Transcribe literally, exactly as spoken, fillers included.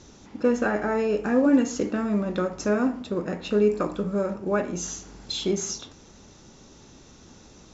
because I, I, I want to sit down with my daughter to actually talk to her what is she's